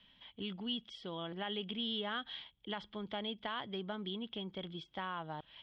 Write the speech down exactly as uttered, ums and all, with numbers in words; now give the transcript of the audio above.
il guizzo, l'allegria, la spontaneità dei bambini che intervistava.